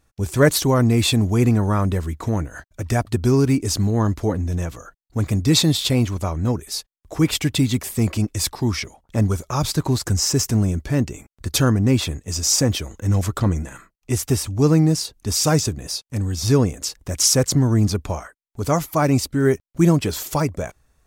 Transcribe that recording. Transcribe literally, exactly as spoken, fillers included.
With threats to our nation waiting around every corner, adaptability is more important than ever. When conditions change without notice, quick strategic thinking is crucial. And with obstacles consistently impending, determination is essential in overcoming them. It's this willingness, decisiveness, and resilience that sets Marines apart. With our fighting spirit, we don't just fight back.